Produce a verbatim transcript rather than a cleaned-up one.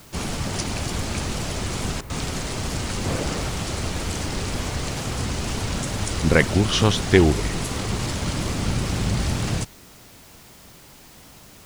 Recursos T V.